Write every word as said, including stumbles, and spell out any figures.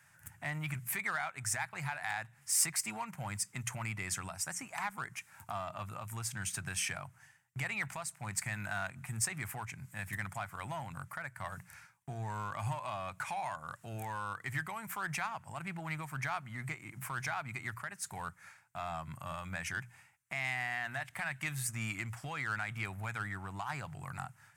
And you can figure out exactly how to add sixty-one points in twenty days or less. That's the average uh, of, of listeners to this show. Getting your plus points can uh, can save you a fortune if you're going to apply for a loan or a credit card or a, a car, or if you're going for a job. A lot of people, when you go for a job, you get for a job, you get your credit score um, uh, measured, and that kind of gives the employer an idea of whether you're reliable or not.